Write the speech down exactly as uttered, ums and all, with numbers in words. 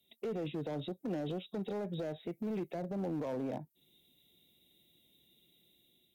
era ajudar els japonesos contra l'exèrcit militar de Mongòlia.